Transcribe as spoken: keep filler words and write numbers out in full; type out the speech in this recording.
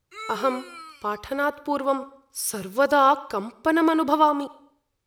अहं पाठनात् पूर्वं सर्वदा कम्पनम् अनुभवामि।